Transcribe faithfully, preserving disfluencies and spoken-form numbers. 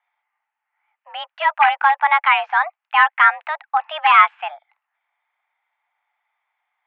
বিত্তীয় পৰিকল্পনাকাৰীজন তেওঁৰ কামটোত অতি বেয়া আছিল।